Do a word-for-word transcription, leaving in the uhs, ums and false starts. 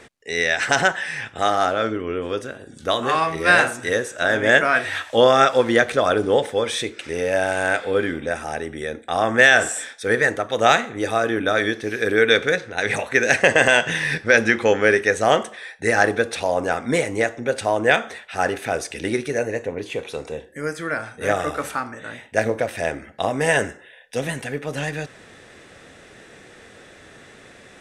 Ja, Daniel, yes, yes, amen. Og, og vi er klare nå for skikkelig å rulle her i byen. Amen. Så vi venter på deg. Vi har rullet ut rød løper. Nei, vi har ikke det. Men du kommer, ikke sant? Det er i Betania. Menigheten Betania her i Fauske. Ligger ikke den rett over et kjøpesenter? Jo, jeg tror det. Det er ja. klokka fem i dag. Det er klokka fem. Amen. Da venter vi på deg, vet du.